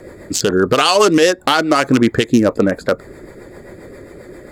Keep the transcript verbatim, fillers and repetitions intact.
consider. But I'll admit, I'm not going to be picking up the next episode.